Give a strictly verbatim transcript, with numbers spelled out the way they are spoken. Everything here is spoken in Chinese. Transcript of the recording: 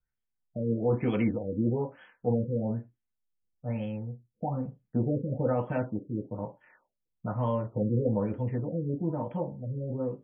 呃，我举个例子啊，比如说我们从嗯换，比如说上课到快要结束的时候，然后可能就会有某一个同学说，哦，我肚子好痛，然后我